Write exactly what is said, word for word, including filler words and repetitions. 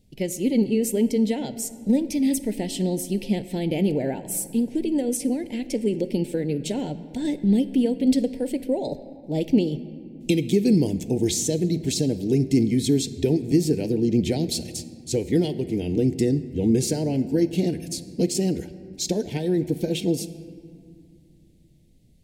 Because you didn't use LinkedIn Jobs. LinkedIn has professionals you can't find anywhere else, including those who aren't actively looking for a new job, but might be open to the perfect role, like me. In a given month, over seventy percent of LinkedIn users don't visit other leading job sites. So if you're not looking on LinkedIn, you'll miss out on great candidates, like Sandra. Start hiring professionals